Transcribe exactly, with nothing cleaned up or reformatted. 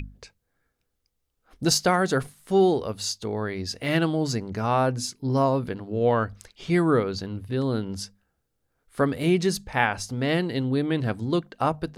The stars are full of stories, animals and gods, love and war, heroes and villains. From ages past, men and women have looked up at